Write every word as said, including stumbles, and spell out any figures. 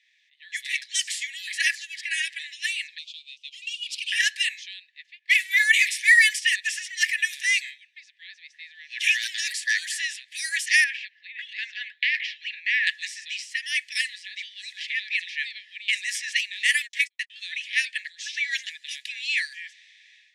You pick looks, you know exactly what's gonna happen in the lane. Make sure they, they you know what's gonna happen. We, we already experienced it. This isn't like a new thing. I wouldn't be surprised if he stays around. Caitlin Lux versus Boris Ash. No, I'm, I'm actually mad. This is the semifinals of the World Championship, and this is a meta pick that already happened earlier in the fucking year.